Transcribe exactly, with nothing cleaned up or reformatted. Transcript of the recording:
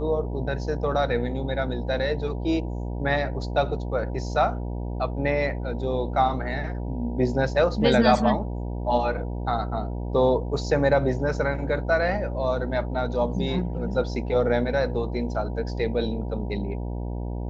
और उधर से थोड़ा रेवेन्यू मेरा मिलता रहे, जो कि मैं उसका कुछ हिस्सा अपने जो काम है, बिजनेस है, उसमें लगा बिजनेस में। पाऊँ। और हाँ हाँ, तो उससे मेरा बिजनेस रन करता रहे और मैं अपना जॉब भी एग्जैक्टली। मतलब सिक्योर रहे मेरा दो तीन साल तक स्टेबल इनकम के लिए।